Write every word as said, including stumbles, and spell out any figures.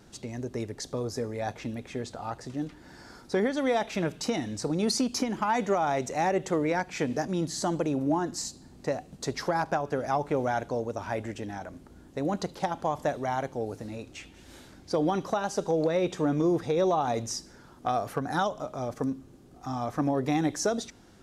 understand that they've exposed their reaction mixtures to oxygen. So here's a reaction of tin. So when you see tin hydrides added to a reaction, that means somebody wants to, to trap out their alkyl radical with a hydrogen atom. They want to cap off that radical with an H. So one classical way to remove halides uh, from, al uh, from, uh, from organic substrates